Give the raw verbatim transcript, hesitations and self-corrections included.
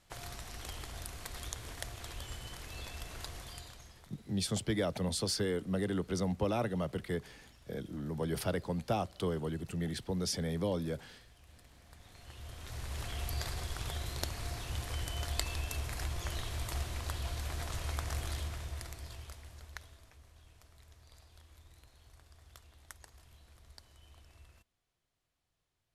Mi sono spiegato, non so se magari l'ho presa un po' larga, ma perché eh, lo voglio fare contatto e voglio che tu mi risponda se ne hai voglia.